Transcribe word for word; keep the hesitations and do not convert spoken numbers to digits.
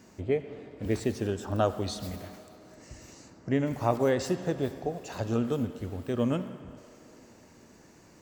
에게 메시지를 전하고 있습니다. 우리는 과거에 실패도 했고 좌절도 느끼고 때로는